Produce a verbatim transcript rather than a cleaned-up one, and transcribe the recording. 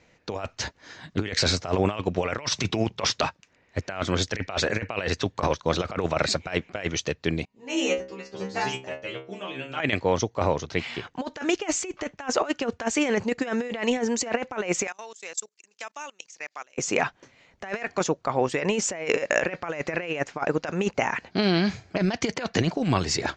tuhatyhdeksänsataaluvun alkupuolen rostituuttosta. Että on semmoiset ripaleiset sukkahousut, kun on siellä kadun varressa päivystetty. Niin, niin että tulisiko se tästä? Siitä, että ei ole kunnollinen nainen, kun on sukkahousut rikki. Mutta mikä sitten taas oikeuttaa siihen, että nykyään myydään ihan semmoisia repaleisia housuja, mikä on valmiiksi repaleisia? Tai verkkosukkahousuja. Niissä ei repaleet ja reijät vaikuta mitään. Mm, en mä tiedä, te olette niin kummallisia.